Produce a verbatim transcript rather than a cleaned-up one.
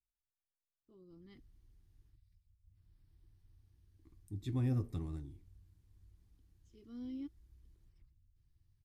そうだね。一番嫌だったのは何？一番や、